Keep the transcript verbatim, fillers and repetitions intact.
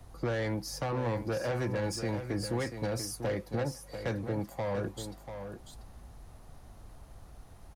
claimed some of the evidence in his witness statement had been forged.